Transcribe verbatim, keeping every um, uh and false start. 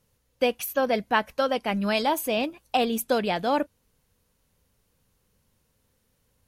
Texto del Pacto de Cañuelas en El Historiador.